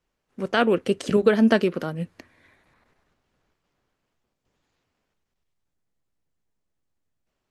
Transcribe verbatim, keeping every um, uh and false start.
뭐 따로 이렇게 기록을 한다기보다는.